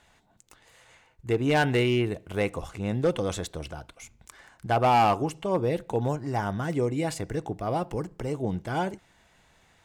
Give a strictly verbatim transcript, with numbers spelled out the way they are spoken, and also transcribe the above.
Debían de ir recogiendo todos estos datos. Daba gusto ver cómo la mayoría se preocupaba por preguntar